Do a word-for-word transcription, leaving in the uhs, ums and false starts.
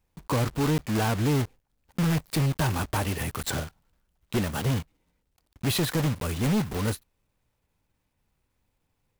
corporate लाभले मलाई चिन्तामा पारिरहेको छ, किनभने विशेष गरी मैले नै बोनस